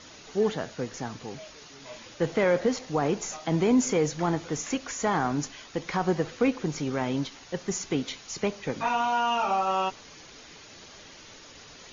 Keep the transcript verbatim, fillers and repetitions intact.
Water, for example. The therapist waits and then says one of the six sounds that cover the frequency range of the speech spectrum.